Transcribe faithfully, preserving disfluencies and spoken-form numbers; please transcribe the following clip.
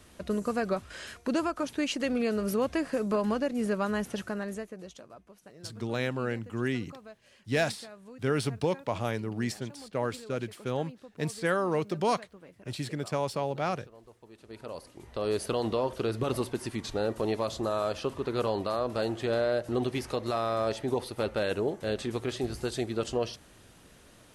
ratunkowego. Budowa kosztuje siedem milionów złotych, bo modernizowana jest też kanalizacja deszczowa. Powstanie nowe glamour and greed. Yes, there is a book behind the recent star-studded film, and Sarah wrote the book, and she's going to tell us all about it. To jest rondo, które jest bardzo specyficzne, ponieważ na środku tego ronda będzie lądowisko dla śmigłowców L P R u, czyli w okresie niedostatecznej widoczności